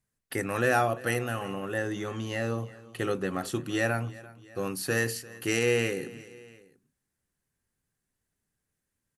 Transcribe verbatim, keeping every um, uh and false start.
que no le daba pena o no le dio miedo que los demás supieran. Entonces, que